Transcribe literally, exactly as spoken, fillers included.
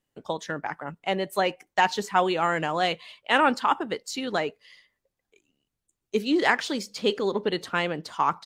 culture and background. And it's like, that's just how we are in L A. And on top of it too, like, if you actually take a little bit of time and talk